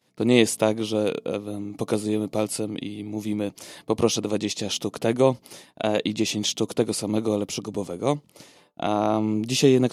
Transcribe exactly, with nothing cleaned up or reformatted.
To nie jest tak, że pokazujemy palcem i mówimy poproszę dwadzieścia sztuk tego i dziesięć sztuk tego samego, ale przygubowego. Dzisiaj jednak